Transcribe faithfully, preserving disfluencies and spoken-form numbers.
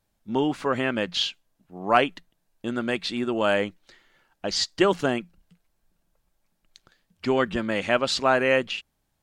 move for him. It's right in the mix either way. I still think Georgia may have a slight edge.